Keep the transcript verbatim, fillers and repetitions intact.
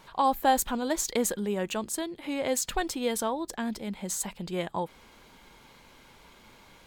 Our first panellist is Leo Johnson, who is twenty years old and in his second year of